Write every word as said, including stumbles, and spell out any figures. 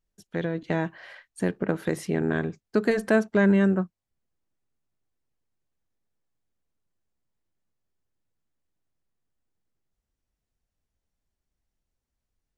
espero ya ser profesional. ¿Tú qué estás planeando?